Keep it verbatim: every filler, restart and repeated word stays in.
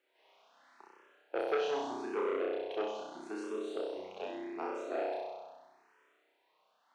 Officials of the government toasted the physical sovereignty of man.